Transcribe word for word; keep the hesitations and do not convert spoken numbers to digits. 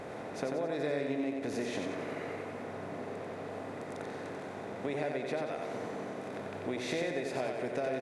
So what is our unique position? We have each other. We share this hope with those